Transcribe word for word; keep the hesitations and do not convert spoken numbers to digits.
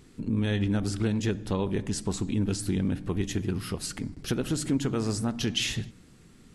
mieli na względzie to, w jaki sposób inwestujemy w powiecie wieruszowskim. Przede wszystkim trzeba zaznaczyć